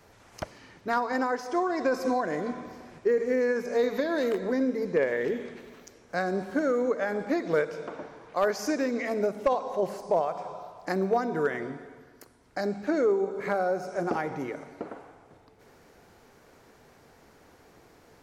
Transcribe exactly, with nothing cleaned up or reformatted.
Now, in our story this morning, it is a very windy day, and Pooh and Piglet are sitting in the thoughtful spot and wondering, and Pooh has an idea.